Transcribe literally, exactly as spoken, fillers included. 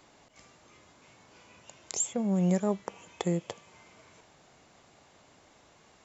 все не работает